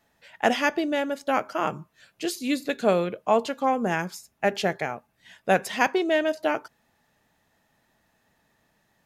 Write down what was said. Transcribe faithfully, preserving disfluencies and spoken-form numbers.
at happy mammoth dot com. Just use the code AltarCallMaths at checkout. That's happy mammoth dot com.